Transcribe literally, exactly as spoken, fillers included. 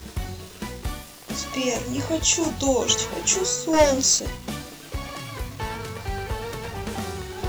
Сбер, не хочу дождь, хочу солнце.